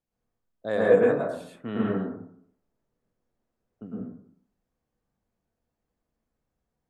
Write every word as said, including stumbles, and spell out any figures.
É É. verdade. Hum. Hum. Hum.